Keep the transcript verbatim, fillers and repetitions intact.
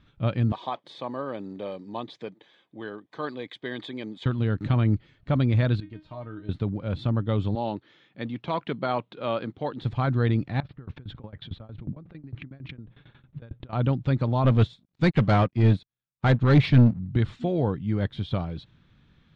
uh, in the hot summer and uh, months that we're currently experiencing and certainly are coming coming ahead as it gets hotter as the uh, summer goes along. And you talked about uh, importance of hydrating after physical exercise, but one thing that you mentioned that I don't think a lot of us think about is hydration before you exercise.